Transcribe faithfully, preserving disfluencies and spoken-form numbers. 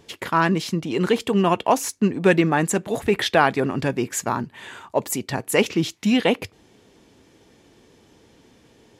Die Kranichen, die in Richtung Nordosten über dem Mainzer Bruchwegstadion unterwegs waren. Ob sie tatsächlich direkt